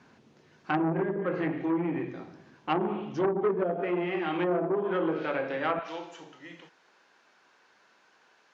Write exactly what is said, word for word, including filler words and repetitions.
Hundred percent कोई नहीं देता। हम जॉब पे जाते हैं, हमें रोज डर लगता रहता है यार जॉब छूट गई तो